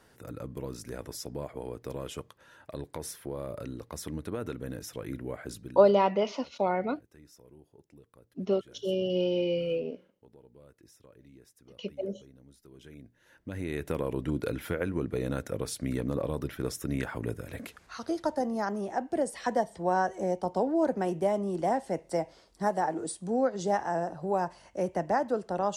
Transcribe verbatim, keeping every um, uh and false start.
الأبرز لهذا الصباح وهو تراشق القصف والقصف المتبادل بين إسرائيل وحزب Olha, dessa forma do que وضربات إسرائيلية استباقية بين مزدوجين. ما هي يا ترى ردود الفعل والبيانات الرسمية من الأراضي الفلسطينية حول ذلك؟ حقيقة يعني أبرز حدث وتطور ميداني لافت هذا الأسبوع جاء هو تبادل تراشق